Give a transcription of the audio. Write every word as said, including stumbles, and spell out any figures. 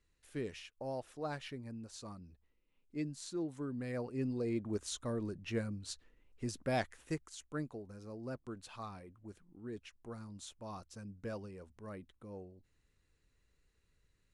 fish, all flashing in the sun, in silver mail inlaid with scarlet gems, his back thick sprinkled as a leopard's hide with rich brown spots and belly of bright gold.